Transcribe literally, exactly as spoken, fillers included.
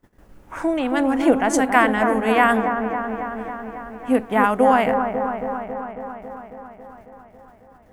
พรุ่งนี้มันวันหยุดราชการนะรู้หรือยังหยุดยาวด้วยอ่ะ